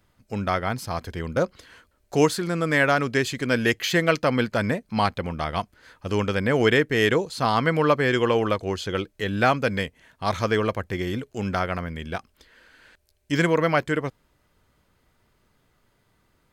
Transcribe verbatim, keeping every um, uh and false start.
ഉണ്ടാകാൻ സാധ്യതയുണ്ട്. കോഴ്സിൽ നിന്ന് നേടാൻ ഉദ്ദേശിക്കുന്ന ലക്ഷ്യങ്ങൾ തമ്മിൽ തന്നെ മാറ്റമുണ്ടാകാം. അതുകൊണ്ട് തന്നെ ഒരേ പേരോ സാമ്യമുള്ള പേരുകളോ ഉള്ള കോഴ്സുകൾ എല്ലാം തന്നെ അർഹതയുള്ള പട്ടികയിൽ ഉണ്ടാകണമെന്നില്ല. ഇതിനു പുറമെ മറ്റൊരു